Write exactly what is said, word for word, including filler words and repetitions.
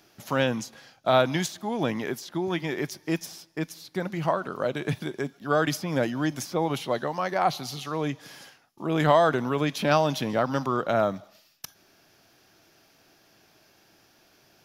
friends, uh, new schooling. It's schooling. It's it's it's going to be harder, right? It, it, it, you're already seeing that. You read the syllabus, you're like, oh my gosh, this is really, really hard and really challenging. I remember um,